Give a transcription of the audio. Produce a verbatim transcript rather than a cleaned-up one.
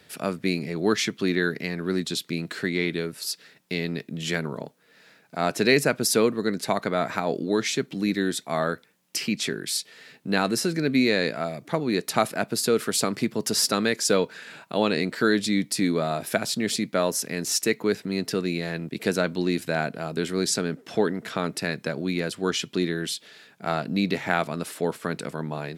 of being a worship leader and really just being creatives in general. Uh, today's episode, we're going to talk about how worship leaders are teachers. Now, this is going to be a uh, probably a tough episode for some people to stomach, so I want to encourage you to uh, fasten your seatbelts and stick with me until the end, because I believe that uh, there's really some important content that we as worship leaders uh, need to have on the forefront of our mind.